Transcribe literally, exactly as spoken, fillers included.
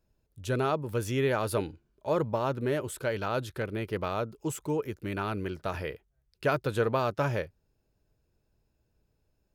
جناب وزیر اعظم، اور بعد میں اس کا علاج کرنے کے بعد اس کو اطمینان ملتا ہے، کیا تجربہ آتا ہے؟